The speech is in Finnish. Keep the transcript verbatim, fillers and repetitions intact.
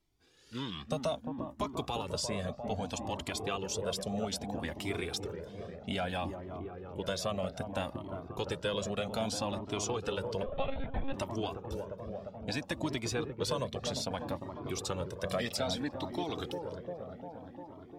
Mm. Tota, pakko palata siihen, kun puhuin tuossa podcastin alussa tästä sun muistikuvia kirjasta. Ja, ja kuten sanoit, että kotiteollisuuden kanssa olette jo soitelleet tuolla parikymmentä vuotta. Ja sitten kuitenkin siellä sanotuksessa, vaikka just sanoit, että kaikki... Itse asiassa vittu kolmekymmentä vuotta.